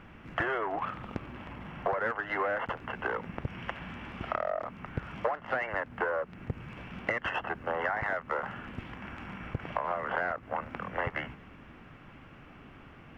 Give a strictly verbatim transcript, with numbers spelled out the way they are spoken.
do whatever you asked him to do. Uh, one thing that uh, interested me, I have, uh, well, I was out one, maybe